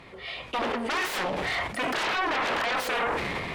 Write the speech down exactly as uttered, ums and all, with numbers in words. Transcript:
In addition, the camera also